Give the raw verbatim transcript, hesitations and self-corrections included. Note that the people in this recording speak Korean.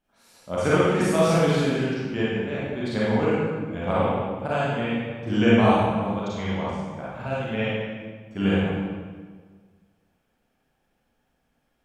어, 새로운 크리스마스 메시지를 준비했는데 그 제목을 네, 바로 하나님의 딜레마로 한번 정해보았습니다. 하나님의 딜레마.